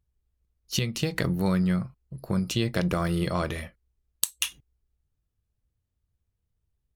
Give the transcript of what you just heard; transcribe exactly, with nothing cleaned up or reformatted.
Ceng tye ka bwonyo kun tye ka donyo i ode.